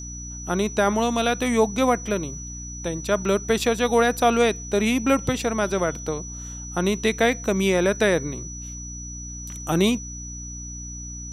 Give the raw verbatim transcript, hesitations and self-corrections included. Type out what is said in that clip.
आणि त्यामुळे मला ते योग्य वाटलं नाही। त्यांच्या ब्लड प्रेशरच्या गोळ्या चालू आहेत तरीही ब्लड प्रेशर माझं वाढतं आणि ते काही कमी यायला तयार नाही। आणि